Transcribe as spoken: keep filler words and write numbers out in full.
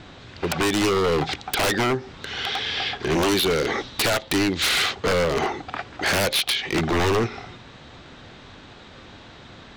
a video of Tiger, and he's a captive uh, hatched iguana.